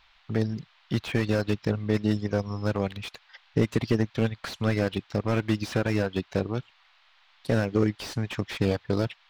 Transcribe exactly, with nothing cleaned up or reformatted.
Belli, İTÜ'ye geleceklerin belli ilgili alanları var işte. Elektrik elektronik kısmına gelecekler var. Bilgisayara gelecekler var. Genelde o ikisini çok şey yapıyorlar.